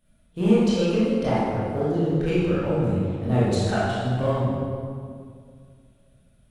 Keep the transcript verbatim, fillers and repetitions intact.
He had taken the dagger folded in paper only, and I was cut to the bone.